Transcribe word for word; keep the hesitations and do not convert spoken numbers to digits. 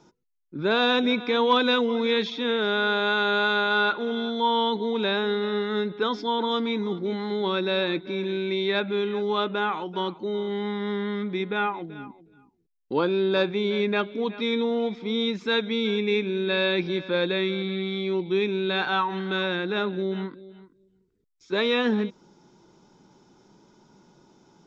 ذلك ولو يشاء الله لانتصر منهم ولكن ليبلو بعضكم ببعض والذين قتلوا في سبيل الله فلن يضل أعمالهم سيهدي